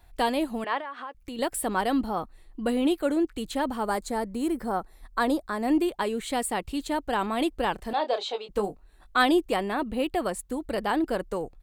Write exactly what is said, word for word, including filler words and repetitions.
त्याने होणारा हा तिलक समारंभ बहिणीकडून तिच्या भावाच्या दीर्घ आणि आनंदी आयुष्यासाठीच्या प्रामाणिक प्रार्थना दर्शवितो आणि त्यांना भेटवस्तू प्रदान करतो.